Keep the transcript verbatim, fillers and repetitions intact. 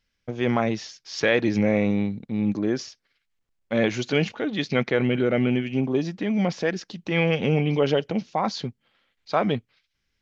ver mais séries, né, em, em inglês. É, justamente por causa disso, né? Eu quero melhorar meu nível de inglês e tem algumas séries que tem um, um linguajar tão fácil, sabe?